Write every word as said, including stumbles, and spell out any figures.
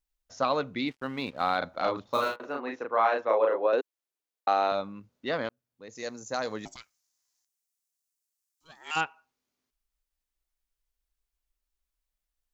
solid B for me. Uh, I was pleasantly surprised by what it was. Um, yeah, man. Lacey Evans Italia, what did you think? Uh,